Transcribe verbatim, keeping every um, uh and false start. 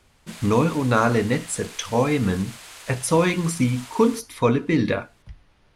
Neuronale Netze träumen, erzeugen sie kunstvolle Bilder.